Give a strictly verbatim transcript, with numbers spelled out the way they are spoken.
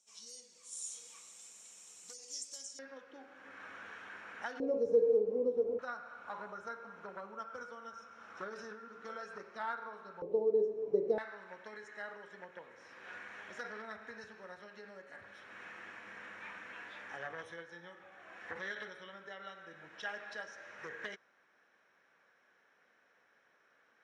llenos. ¿De qué estás lleno tú? Hay uno que se, uno se junta a conversar con, con algunas personas, que a veces el único que habla es de carros, de motores, de carros, motores, carros y motores. Esa persona tiene su corazón lleno de carros. Alabado sea el Señor. Porque hay otros que solamente hablan de muchachas, de pe